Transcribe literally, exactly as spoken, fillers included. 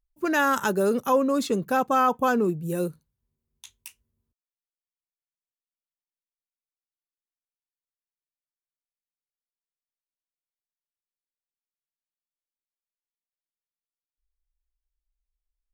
Funa a garin auno shinkafa kwano biyar.